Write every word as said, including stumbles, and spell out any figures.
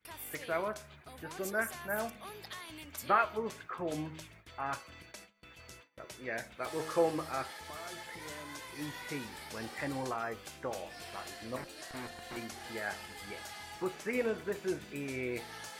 six hours, just under now. That will come at, yeah, that will come at five p m E T when Tenno Live starts. That is not eight p m yet. But seeing as this is a